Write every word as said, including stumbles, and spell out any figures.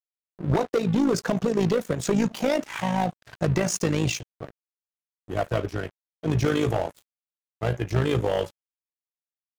what they do is completely different. So you can't have a destination. You have to have a journey. And the journey evolves. Right? The journey evolves.